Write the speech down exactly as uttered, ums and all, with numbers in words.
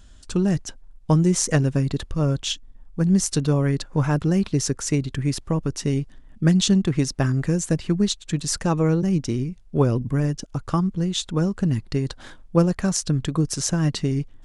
to let on this elevated perch, when Mister Dorrit, who had lately succeeded to his property, mentioned to his bankers that he wished to discover a lady, well-bred, accomplished, well-connected, well accustomed to good society,